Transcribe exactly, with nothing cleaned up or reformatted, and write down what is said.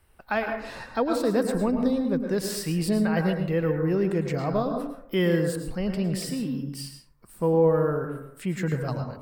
I I will say that's one thing that this season I think did a really good job of is planting seeds for future development.